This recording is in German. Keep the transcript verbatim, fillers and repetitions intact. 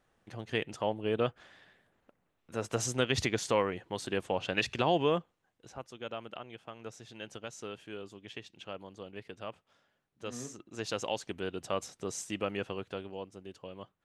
einen konkreten Traum rede. Das, das ist eine richtige Story, musst du dir vorstellen. Ich glaube, es hat sogar damit angefangen, dass ich ein Interesse für so Geschichten schreiben und so entwickelt habe, dass Mhm. sich das ausgebildet hat, dass die bei mir verrückter geworden sind, die Träume.